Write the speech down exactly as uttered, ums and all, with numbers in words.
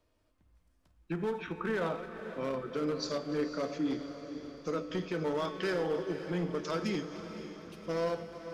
जी बहुत शुक्रिया। जनरल साहब ने काफ़ी तरक्की के मौक़े और ओपनिंग बता दी।